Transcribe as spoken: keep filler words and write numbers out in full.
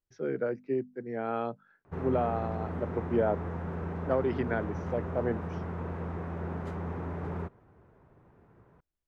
eso era el que tenía como la, la propiedad, la original, exactamente.